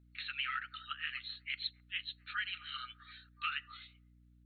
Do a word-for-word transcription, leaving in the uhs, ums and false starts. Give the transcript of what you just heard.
is in the article, and it's it's it's pretty long, but